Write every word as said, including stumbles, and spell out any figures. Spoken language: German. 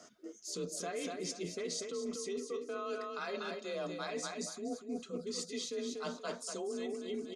Zurzeit ist die Festung Silberberg eine der meistbesuchten touristischen Attraktionen im